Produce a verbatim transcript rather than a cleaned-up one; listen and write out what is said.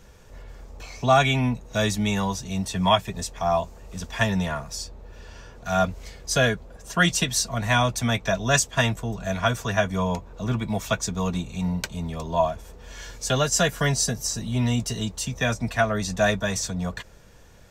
plugging those meals into MyFitnessPal is a pain in the ass. Um, so three tips on how to make that less painful and hopefully have your a little bit more flexibility in, in your life. So let's say, for instance, that you need to eat two thousand calories a day based on your